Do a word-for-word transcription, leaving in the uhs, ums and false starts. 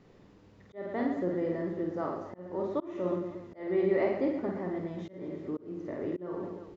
Japan's surveillance results have also shown that radioactive contamination in food is very low.